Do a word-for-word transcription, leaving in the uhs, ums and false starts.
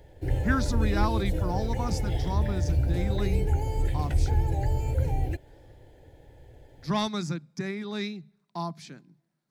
Here's the reality for all of us, that drama is a daily option. Drama is a daily option.